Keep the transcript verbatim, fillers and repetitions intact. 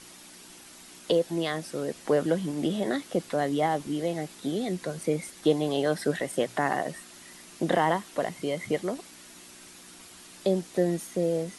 etnias o de pueblos indígenas que todavía viven aquí, entonces tienen ellos sus recetas raras, por así decirlo. Entonces